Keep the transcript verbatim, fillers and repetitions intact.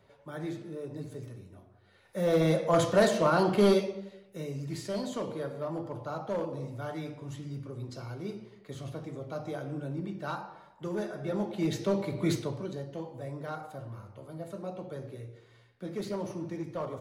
ma nel feltrino. Eh, ho espresso anche eh, il dissenso che avevamo portato nei vari consigli provinciali, che sono stati votati all'unanimità, dove abbiamo chiesto che questo progetto venga fermato. Venga fermato perché? Perché siamo su un territorio